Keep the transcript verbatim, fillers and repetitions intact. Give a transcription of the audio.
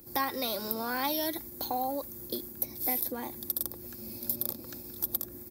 that name, Wyatt Paul eight. That's why.